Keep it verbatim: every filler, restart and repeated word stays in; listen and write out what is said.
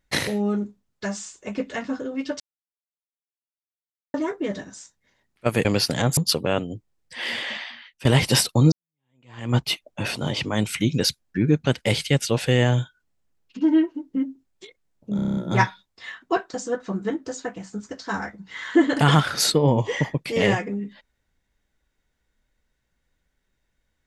Und das ergibt einfach irgendwie total, lernen wir das. Aber wir müssen ernst zu werden. Vielleicht ist unser geheimer Türöffner, ich meine, fliegendes Bügelbrett, echt jetzt so fair? Äh, Ja, und das wird vom Wind des Vergessens getragen. ach so, Ja, okay. genau.